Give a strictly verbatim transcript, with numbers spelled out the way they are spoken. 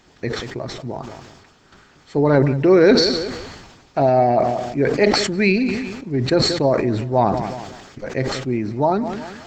x plus one. So what I have to do is, uh, your xv we just saw is one. Your xv is one.